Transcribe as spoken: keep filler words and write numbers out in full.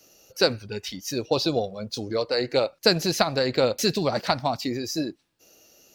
政府的体制或是我们主流的一个政治上的一个制度来看的话，其实是